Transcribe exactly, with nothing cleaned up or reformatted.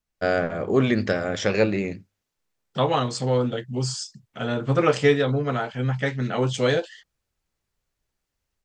آه، قول لي انت شغال ايه؟ طبعا بس هقول لك بص، انا الفتره الاخيره دي عموما خلينا احكي لك من اول شويه.